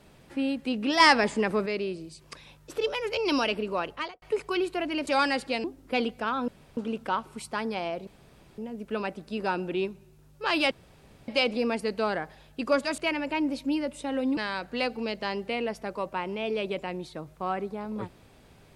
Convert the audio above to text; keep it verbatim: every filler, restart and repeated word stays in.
Φι, την κλάβα σου να φοβερίζεις. Στριμμένος δεν είναι, μωρέ Γρηγόρη, αλλά του έχει κολλήσει τώρα τελευταίωνας και γαλλικά, αγγλικά, φουστάνια έρευνα, διπλωματική γαμπρή. Μα για τέτοια είμαστε τώρα. Η Κωστός να με κάνει δεσμίδα του σαλονιού. Να πλέκουμε τα αντέλα στα κοπανέλια για τα μισοφόρια μας.